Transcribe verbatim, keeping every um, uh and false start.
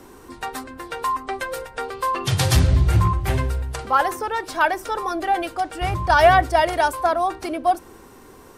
बालेश्वर झाड़ेश्वर मंदिर निकट में टायर जाली रास्ता रोक तीन वर्ष